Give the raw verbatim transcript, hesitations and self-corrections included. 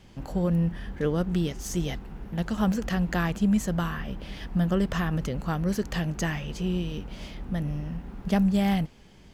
คนหรือว่าเบียดเสียดแล้วก็ความรู้สึกทางกายที่ไม่สบายมันก็เลยพามาถึงความรู้สึกทางใจที่มันย่ำแย่